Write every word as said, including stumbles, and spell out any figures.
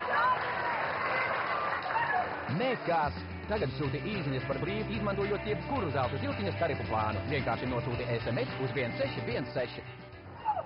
Nekas! Tagad sūti īsiņas par brīvu, izmantojot jebkuru zelta ziltiņas tarifu plānu. Vienkārši nosūti es em es uz viens seši viens seši.